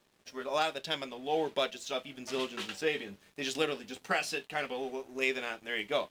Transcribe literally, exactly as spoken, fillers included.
a lot of the time on the lower budget stuff, even Zildjian's and Sabian, they just literally just press it, kind of a little lathe on it, and there you go.